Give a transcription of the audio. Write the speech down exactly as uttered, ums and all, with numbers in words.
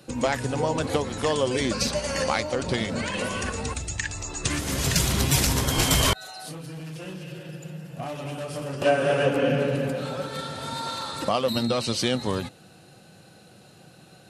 Back in the moment, Coca-Cola leads by thirteen. Paulo Mendoza's in for it.